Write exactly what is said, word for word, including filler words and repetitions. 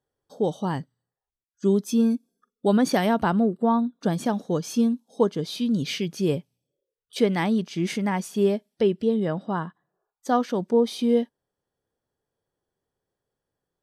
祸患。如今我们想要把目光转向火星或者虚拟世界，却难以直视那些被边缘化、遭受剥削、